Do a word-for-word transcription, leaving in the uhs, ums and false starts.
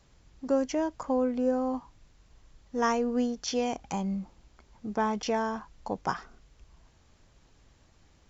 George Collyer Lai Weijie and Balraj Gopal